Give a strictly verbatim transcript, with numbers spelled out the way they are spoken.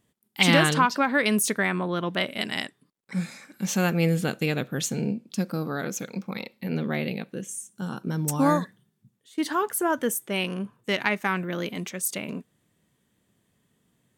She and, does talk about her Instagram a little bit in it. So that means that the other person took over at a certain point in the writing of this uh, memoir. Well, she talks about this thing that I found really interesting.